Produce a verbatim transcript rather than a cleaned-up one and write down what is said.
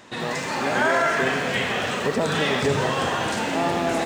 What time is it in the gym? Uh,